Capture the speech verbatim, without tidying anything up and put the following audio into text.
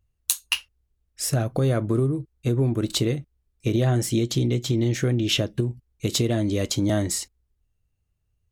Saako ya bururu ebumburikire eri ahansi y'ekindi ekiine enshondo ishatu eky'erangi ya kinyaatsi.